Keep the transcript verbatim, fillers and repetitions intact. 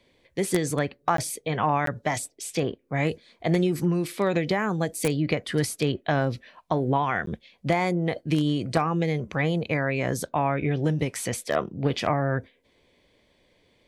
This is like us in our best state, right? And then you've moved further down. Let's say you get to a state of alarm. Then the dominant brain areas are your limbic system, which are